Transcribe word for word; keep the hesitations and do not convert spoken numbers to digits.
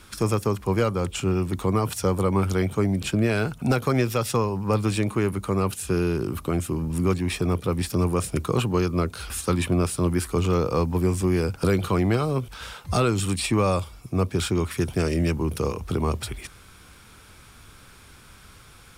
kto za to odpowiada, czy wykonawca w ramach rękojmi, czy nie. Na koniec za co bardzo dziękuję wykonawcy, w końcu zgodził się naprawić to na własny koszt, bo jednak staliśmy na stanowisku, że obowiązuje rękojmia, ale już wróciła na pierwszego kwietnia i nie był to prima aprilis.